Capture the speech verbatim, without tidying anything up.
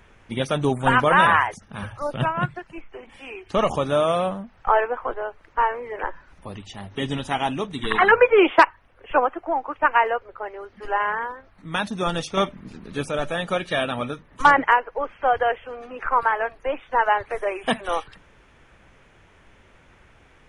دیگه اصلا دومین بار نرفت. گفتم تو بیست و شش. تو رو خدا؟ آره به خدا فهمیدم. باریکلا. بدون تقلب دیگه. الان میدونی ش... شما تو کنکور تقلب میکنی اصولا؟ من تو دانشگاه جسارتا این کارو کردم. حالا من از استاداشون میخوام الان بشنون صدایشونو.